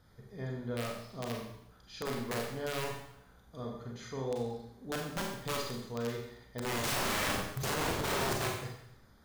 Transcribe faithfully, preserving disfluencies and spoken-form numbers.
and uh, um, show you right now. Um, control one, one paste and play, and then